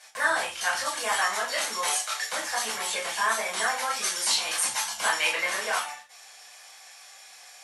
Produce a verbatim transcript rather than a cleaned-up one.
Nike Autopia by Modernbus. Ultraviolette Farbe in neun Multi-Use Shades. Von Maybelline New York.